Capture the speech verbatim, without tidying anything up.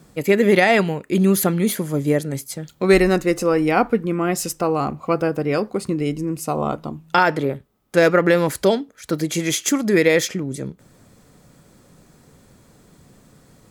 Нет, я доверяю ему и не усомнюсь в его верности. Уверенно ответила я, поднимаясь со стола, хватая тарелку с недоеденным салатом. Адри, твоя проблема в том, что ты чересчур доверяешь людям.